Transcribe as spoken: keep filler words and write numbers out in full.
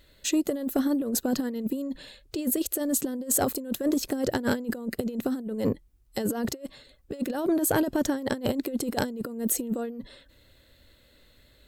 verschiedenen Verhandlungsparteien in Wien die Sicht seines Landes auf die Notwendigkeit einer Einigung in den Verhandlungen. Er sagte, wir glauben, dass alle Parteien eine endgültige Einigung erzielen wollen.